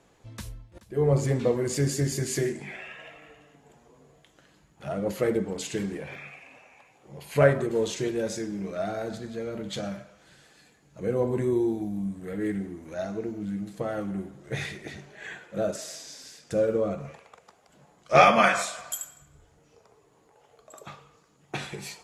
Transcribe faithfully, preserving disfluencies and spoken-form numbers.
They were Zimbabwe, say, say, say, say. I got Friday about Australia. Friday about Australia, I say, ah, actually, I got to try. I mean, what you, I mean, I got to five. That's third one. Ah, mas.